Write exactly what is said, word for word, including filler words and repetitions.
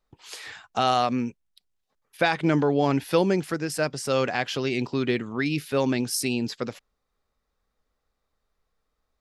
Um, fact number one, filming for this episode actually included refilming scenes for the